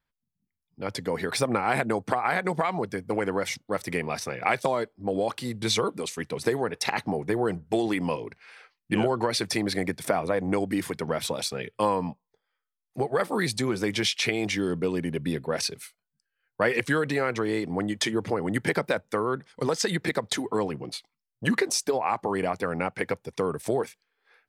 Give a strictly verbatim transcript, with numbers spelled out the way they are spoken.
not to go here because I'm not. I had no pro- I had no problem with the, the way the refs ref the game last night. I thought Milwaukee deserved those free throws. They were in attack mode. They were in bully mode. The yeah. more aggressive team is going to get the fouls. I had no beef with the refs last night. Um, what referees do is they just change your ability to be aggressive, right? If you're a DeAndre Ayton, when you to your point, when you pick up that third, or let's say you pick up two early ones, you can still operate out there and not pick up the third or fourth.